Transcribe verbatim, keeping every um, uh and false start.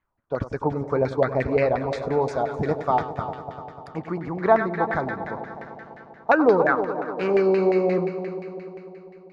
Torse comunque la sua carriera mostruosa, se l'è fatta, e quindi un grande in bocca al lupo. Allora, ehm...